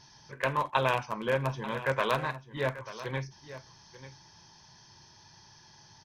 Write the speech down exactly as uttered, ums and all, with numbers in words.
cercano a la Asamblea Nacional Catalana y a posiciones